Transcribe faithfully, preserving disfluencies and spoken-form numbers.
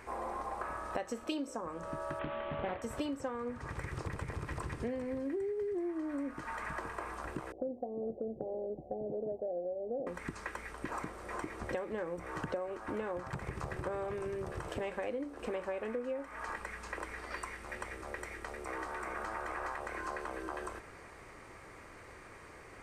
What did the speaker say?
That's his theme song. That's his theme song. Mm-hmm. Theme song, theme song, where do I go? Where do I go? Don't know. Don't know. Um, can I hide in? Can I hide under here?